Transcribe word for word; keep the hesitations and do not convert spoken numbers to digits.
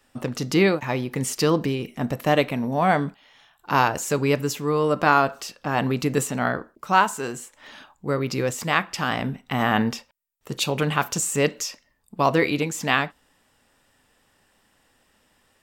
them to do, how you can still be empathetic and warm. Uh, so we have this rule about, uh, and we do this in our classes, where we do a snack time, and the children have to sit while they're eating snack.